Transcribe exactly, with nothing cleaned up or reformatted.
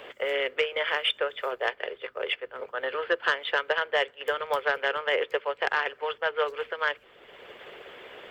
بین هشت تا چهارده درجه کاهش پیدا میکنه. روز پنجشنبه هم در گیلان و مازندران و ارتفاعات البرز و زاگرس مرکزی